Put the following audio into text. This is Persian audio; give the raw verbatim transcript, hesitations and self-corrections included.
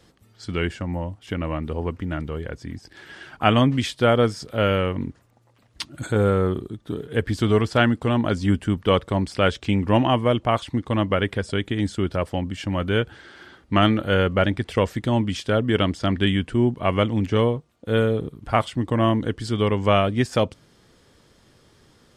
صدای شما شنونده ها و بیننده های عزیز. الان بیشتر از اپیزود رو سعی میکنم از یوتیوب دات کام اسلش کینگرام اول پخش میکنم برای کسایی که این سوء تفاهم پیش اومده. من برای اینکه ترافیکمو بیشتر بیارم سمت یوتیوب اول اونجا پخش میکنم اپیزودا رو و یه ساب